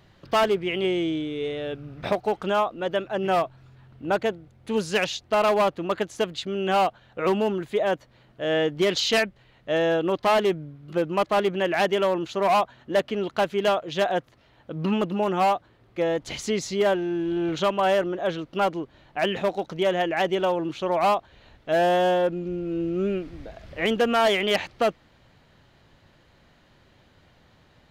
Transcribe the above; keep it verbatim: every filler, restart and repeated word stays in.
طالب يعني بحقوقنا مادام ان ما كتوزعش الثروات وما كتستافدش منها عموم الفئات ديال الشعب. نطالب بمطالبنا العادله والمشروعه، لكن القافله جاءت بمضمونها تحسيسيه للجماهير من اجل التناضل على الحقوق ديالها العادله والمشروعه. عندما يعني حطت